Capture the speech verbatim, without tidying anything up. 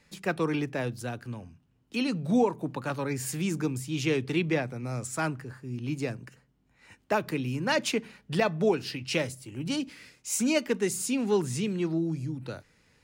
которые летают за окном. Или горку, по которой с визгом съезжают ребята на санках и ледянках. Так или иначе, для большей части людей снег – это символ зимнего уюта.